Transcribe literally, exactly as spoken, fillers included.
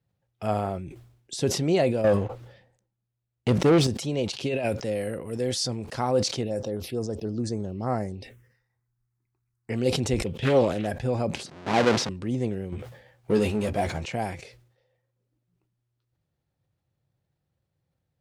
Um, so to me, I go, if there's a teenage kid out there or there's some college kid out there who feels like they're losing their mind, and they can take a pill and that pill helps buy them some breathing room where they can get back on track.